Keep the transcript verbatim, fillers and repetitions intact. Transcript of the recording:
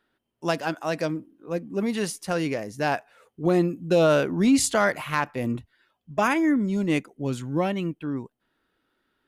like I'm like I'm like let me just tell you guys that when the restart happened, Bayern Munich was running through